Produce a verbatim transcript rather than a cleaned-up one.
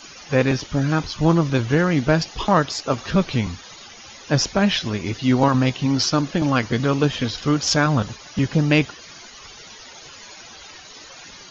That is perhaps one of the very best parts of cooking. Especially if you are making something like a delicious fruit salad, you can make